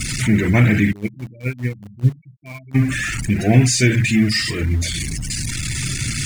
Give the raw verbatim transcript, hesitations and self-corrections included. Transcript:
Und gewann er die Goldmedaille im Bugfahren und Bronze im Teamsprint.